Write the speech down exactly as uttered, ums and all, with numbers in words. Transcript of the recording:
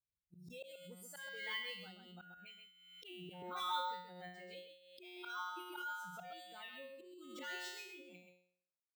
یہ غصہ دلانے والی بات ہے کہ یہاں آ کر پتہ چلے کہ آپ کے پاس بڑی گاڑیوں کی گنجائش نہیں ہے۔